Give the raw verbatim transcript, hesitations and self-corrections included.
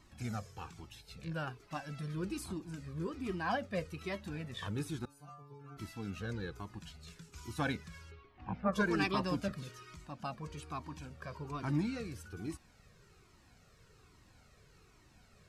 ti na papučiće. Da, pa ljudi su, ljudi nalepe etiketu, vidiš. A misliš da ti svoju ženu je papučić? U stvari, papučar ili papučić? Kako ne gleda utakmicu? Pa papučić, papučar, kako god. A nije isto, mislim.